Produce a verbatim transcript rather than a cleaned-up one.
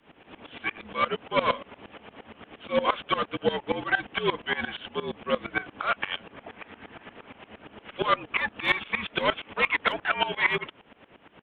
sitting by the bar. So I start to walk over there to him, being a smooth brother that I am. Before I can get this, he starts freaking, don't come over here with